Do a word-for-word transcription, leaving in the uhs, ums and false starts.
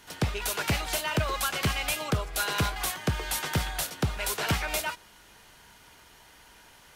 Y como es que luce la ropa de la nena en Europa, me gusta la camisa.